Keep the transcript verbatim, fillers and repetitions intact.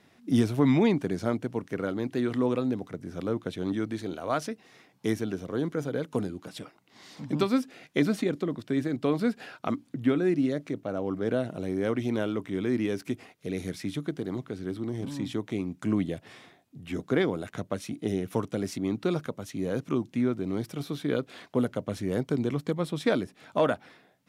Y eso fue muy interesante porque realmente ellos logran democratizar la educación y ellos dicen la base es el desarrollo empresarial con educación. Uh-huh. Entonces, eso es cierto lo que usted dice. Entonces, a, yo le diría que para volver a, a la idea original, lo que yo le diría es que el ejercicio que tenemos que hacer es un ejercicio uh-huh. que incluya, yo creo, el eh, fortalecimiento de las capacidades productivas de nuestra sociedad con la capacidad de entender los temas sociales. Ahora,